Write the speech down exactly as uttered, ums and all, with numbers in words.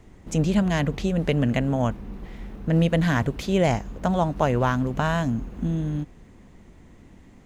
จริงที่ทำงานทุกที่มันเป็นเหมือนกันหมดมันมีปัญหาทุกที่แหละต้องลองปล่อยวางดูบ้างอืม